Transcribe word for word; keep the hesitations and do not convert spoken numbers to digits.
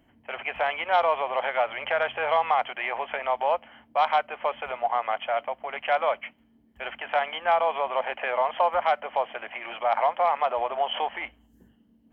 ترافیک سنگین در آزادراه قزوین کرج تهران محدوده حسین آباد و حد فاصله محمدشهر تا پل کلاک. ترافیک سنگین در آزادراه تهران صاحب حد فاصله فیروز بهرام تا احمدآباد مصطفی.